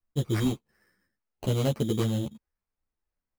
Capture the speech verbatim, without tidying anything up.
è così, cioè non è che dobbiamo